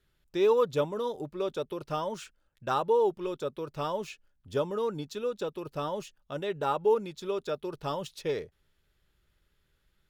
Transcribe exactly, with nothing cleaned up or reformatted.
તેઓ જમણો ઉપલો ચતુર્થાંશ, ડાબો ઉપલો ચતુર્થાંશ, જમણો નીચલો ચતુર્થાંશ અને ડાબો નીચલો ચતુર્થાંશ છે.